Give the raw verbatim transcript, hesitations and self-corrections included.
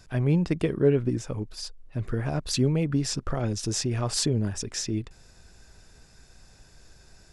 I mean to get rid of these hopes, and perhaps you may be surprised to see how soon I succeed.